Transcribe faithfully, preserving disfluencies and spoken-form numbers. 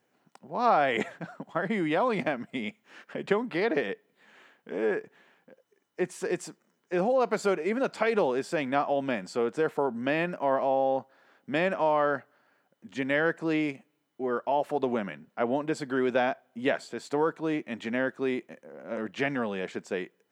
Why? Why are you yelling at me? I don't get it. it it's, it's, the whole episode, even the title is saying not all men. So it's therefore men are all, men are generically, we're awful to women. I won't disagree with that. Yes, historically and generically, or generally, I should say,